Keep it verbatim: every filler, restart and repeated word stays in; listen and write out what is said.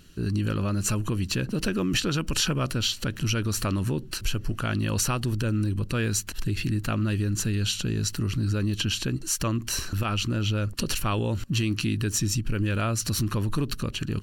niwelowane całkowicie. Do tego myślę, że potrzeba też tak dużego stanu wód, przepłukanie osadów dennych, bo to jest w tej chwili tam najwięcej jeszcze jest różnych zanieczyszczeń. Stąd ważne, że to trwało dzięki decyzji premiera stosunkowo krótko, czyli